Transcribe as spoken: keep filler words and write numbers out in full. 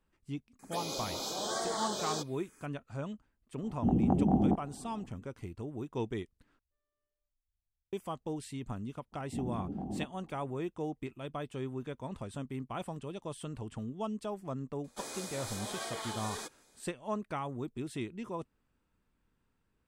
亦關閉。錫安教會近日響總堂連續舉辦三場嘅祈禱會告別。佢發佈視頻以及介紹話，錫安教會告別禮拜聚會嘅講台上邊擺放咗一個信徒從溫州運到北京嘅紅色十字架。錫安教會表示呢、這個